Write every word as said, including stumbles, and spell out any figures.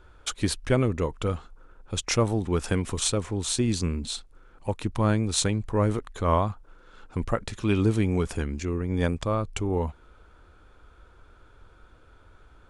His piano doctor has travelled with him for several seasons, occupying the same private car and practically living with him during the entire tour.